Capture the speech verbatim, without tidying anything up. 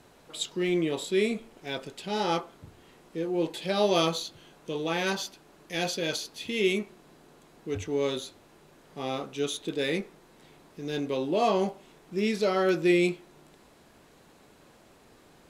screen you'll see at the top, it will tell us the last S S T, which was uh, just today, and then below these are the